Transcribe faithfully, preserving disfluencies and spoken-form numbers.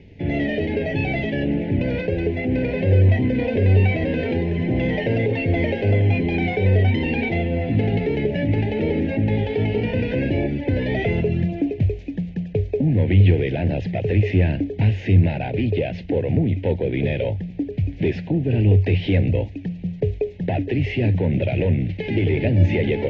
Un ovillo de lanas Patricia hace maravillas por muy poco dinero. Descúbralo tejiendo. Patricia Contralón, elegancia y economía.